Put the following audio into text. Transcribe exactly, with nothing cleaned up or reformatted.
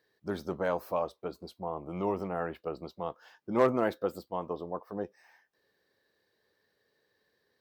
There's the Belfast businessman, the Northern Irish businessman. The Northern Irish businessman doesn't work for me.